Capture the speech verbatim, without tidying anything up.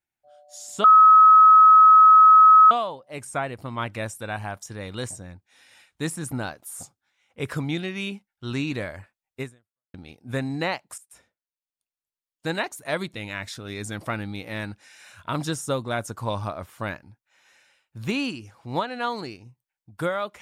So, so excited for my guest that I have today. Listen, this is nuts. A community leader is in front of me. The next, the next everything actually is in front of me, and I'm just so glad to call her a friend. The one and only Girl